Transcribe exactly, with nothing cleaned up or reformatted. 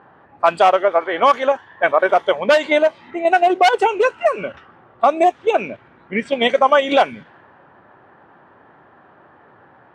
සංචාරක රට එනවා කියලා දැන් රටේ තත්ත්වය හොඳයි කියලා ඉතින් එහෙනම් එල් බය ඡන්දයක් කියන්න ඡන්දයක් කියන්න මිනිස්සු මේක තමයි ඉල්ලන්නේ